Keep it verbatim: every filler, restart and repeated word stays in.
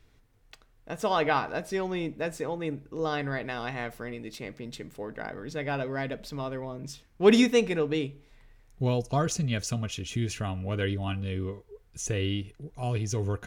That's all I got. That's the only that's the only line right now I have for any of the Championship four drivers. I got to write up some other ones. What do you think it'll be? Well, Larson, you have so much to choose from, whether you want to say, oh, he's over